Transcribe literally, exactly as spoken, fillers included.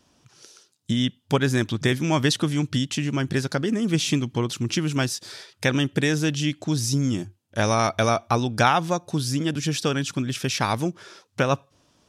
E, por exemplo, teve uma vez que eu vi um pitch de uma empresa, acabei nem investindo por outros motivos, mas que era uma empresa de cozinha. Ela, ela alugava a cozinha dos restaurantes quando eles fechavam para ela